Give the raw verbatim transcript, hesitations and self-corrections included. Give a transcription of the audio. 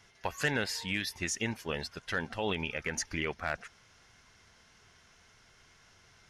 Pothinus used his influence to turn Ptolemy against Cleopatra.